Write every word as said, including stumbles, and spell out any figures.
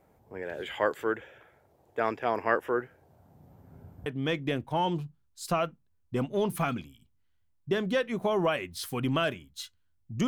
Look at that. There's Hartford, downtown Hartford. It make them come start their own family. Them get equal rights for the marriage.